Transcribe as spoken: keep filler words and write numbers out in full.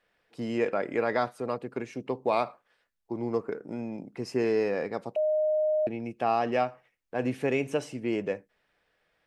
Chi il ragazzo nato e cresciuto qua con uno che, mhmm, che si è che ha fatto in Italia, la differenza si vede.